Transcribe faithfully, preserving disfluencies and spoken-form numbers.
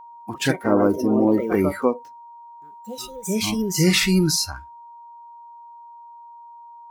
Očakávajte môj príchod. Teším sa. Teším sa.